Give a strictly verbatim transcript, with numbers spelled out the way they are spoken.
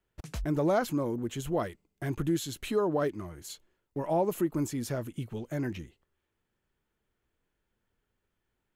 And the last mode, which is white, and produces pure white noise, where all the frequencies have equal energy.